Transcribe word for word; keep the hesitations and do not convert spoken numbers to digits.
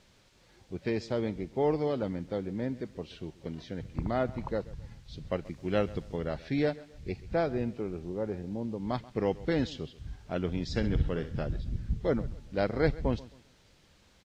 Ustedes saben que Córdoba, lamentablemente, por sus condiciones climáticas, su particular topografía, está dentro de los lugares del mundo más propensos a los incendios forestales. Bueno, la responsabilidad